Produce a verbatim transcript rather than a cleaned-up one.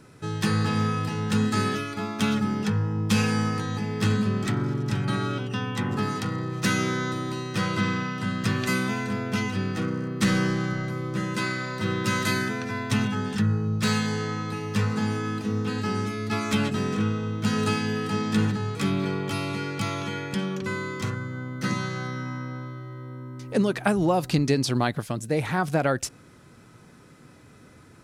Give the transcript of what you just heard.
And look, I love condenser microphones. They have that art.